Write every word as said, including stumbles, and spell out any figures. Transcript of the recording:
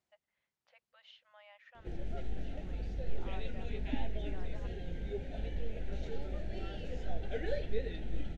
tek başıma, yani şu an mesela tek başımayım. I really did it.